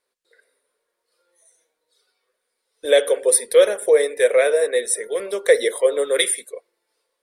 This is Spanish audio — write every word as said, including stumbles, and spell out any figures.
La compositora fue enterrada en el segundo callejón honorífico.